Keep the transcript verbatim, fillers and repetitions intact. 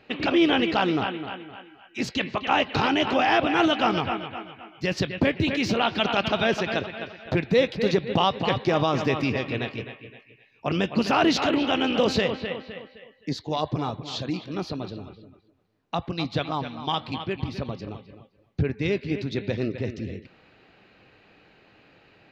कमी ना निकालना, इसके बकाए खाने को ऐब ना लगाना। जैसे बेटी की सलाह करता था वैसे कर, फिर देख तुझे बाप कह के आवाज देती है कि नहीं। और मैं गुजारिश करूंगा नंदों से, इसको अपना शरीक ना समझना, अपनी जगह माँ की बेटी समझना, फिर देख ये तुझे बहन कहती है।